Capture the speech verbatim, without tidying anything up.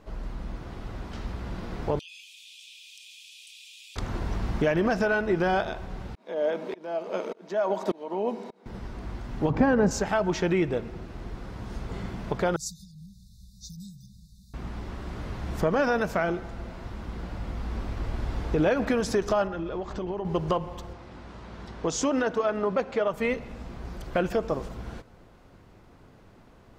يعني مثلا إذا إذا جاء وقت الغروب وكان السحاب شديدا وكان فماذا نفعل؟ لا يمكن استيقان وقت الغروب بالضبط، والسنة أن نبكر في الفطر.